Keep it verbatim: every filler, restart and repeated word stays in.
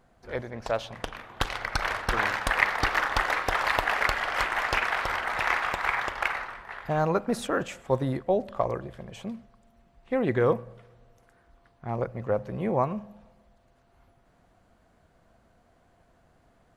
editing session. And let me search for the old color definition. Here you go. Uh, let me grab the new one.